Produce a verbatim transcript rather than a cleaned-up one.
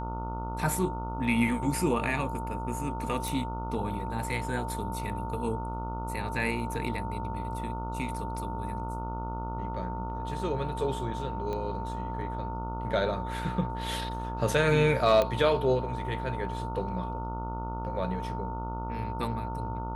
他是旅游是我爱好，可可是不知道去多远啊。现在是要存钱了，过后想要在这一两年里面去去走走这样子。明白明白，其实我们的州属也是很多东西可以看，应该啦。好像啊、呃、比较多东西可以看，应该就是东马了。东马你有去过吗？嗯，东马东马。